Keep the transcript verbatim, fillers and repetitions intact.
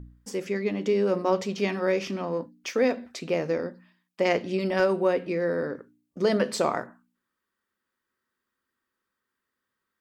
If you're going to do a multi-generational trip together, that you know what your limits are.